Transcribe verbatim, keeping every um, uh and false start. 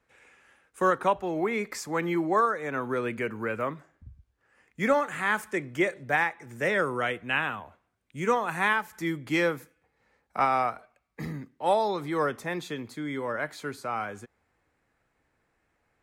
for a couple weeks when you were in a really good rhythm. You don't have to get back there right now. You don't have to give uh, all of your attention to your exercise.